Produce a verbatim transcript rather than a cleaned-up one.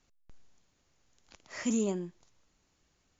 хрен